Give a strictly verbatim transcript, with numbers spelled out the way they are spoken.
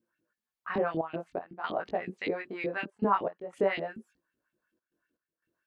I don't want to spend Valentine's Day with you. That's not what this is.